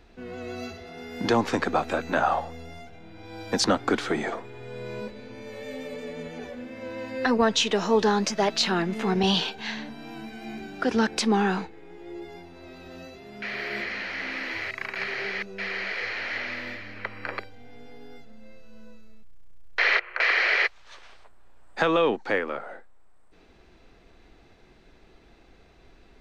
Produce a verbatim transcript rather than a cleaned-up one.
Don't think about that now. It's not good for you. I want you to hold on to that charm for me. Good luck tomorrow. Hello, Paler.